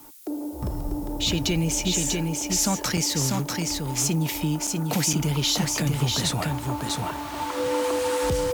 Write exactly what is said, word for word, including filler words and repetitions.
Chez Genesis, Chez Genesis centré sur centré vous, sur vous signifie, signifie considérer chacun de vos besoins.